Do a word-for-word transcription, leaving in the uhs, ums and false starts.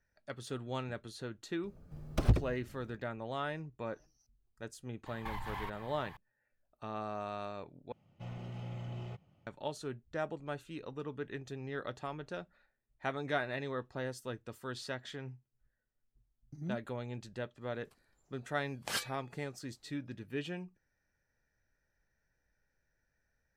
episode one and episode two to play further down the line, but that's me playing them further down the line. Uh, I've also dabbled my feet a little bit into Nier Automata. Haven't gotten anywhere past like the first section. Mm-hmm. Not going into depth about it. Been trying Tom Clancy's two, The Division.